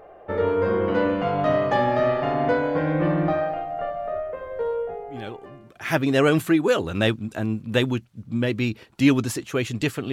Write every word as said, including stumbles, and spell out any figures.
You know, having their own free will, and they and they would maybe deal with the situation differently